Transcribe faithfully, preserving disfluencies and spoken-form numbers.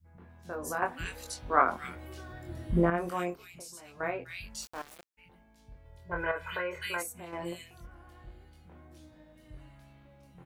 So left, left rock. Now I'm going to take my right side. I'm going to place my pin